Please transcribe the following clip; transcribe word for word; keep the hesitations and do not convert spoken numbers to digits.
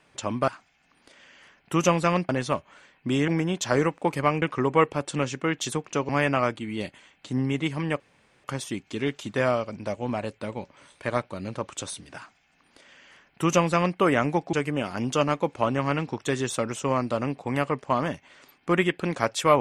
전반. 두 정상은 안에서 미 국민이 자유롭고 개방될 글로벌 파트너십을 지속적으로 해 나가기 위해 긴밀히 협력할 수 있기를 기대한다고 말했다고 백악관은 덧붙였습니다. 두 정상은 또 양국적이며 안전하고 번영하는 국제 질서를 수호한다는 공약을 포함해 뿌리 깊은 가치와